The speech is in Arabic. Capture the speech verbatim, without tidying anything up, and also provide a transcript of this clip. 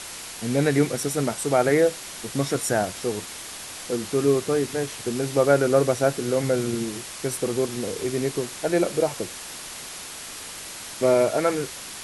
ان انا اليوم اساسا محسوب عليا اتناشر ساعه شغل. قلت له طيب ماشي، بالنسبه بقى للاربع ساعات اللي هم الاكسترا دول ايه دنيتهم؟ قال لي لا براحتك. فانا